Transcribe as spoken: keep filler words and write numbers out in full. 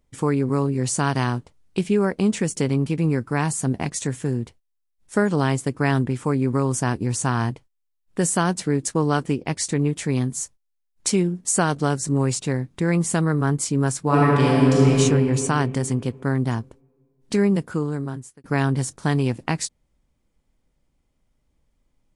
before you roll your sod out, if you are interested in giving your grass some extra food. Fertilize the ground before you rolls out your sod. The sod's roots will love the extra nutrients. two. Sod loves moisture. During summer months you must water daily to make sure your sod doesn't get burned up. During the cooler months the ground has plenty of extra